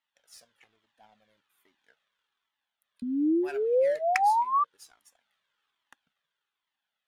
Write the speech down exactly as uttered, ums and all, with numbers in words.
as some kind of a dominant figure. Why don't we hear it just so you know what this sounds like?